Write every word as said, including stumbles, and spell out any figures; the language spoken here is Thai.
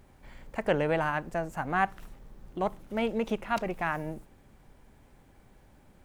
ถ้าเกิดเลยเวลาจะสามารถลดไม่ไม่คิดค่าบริการ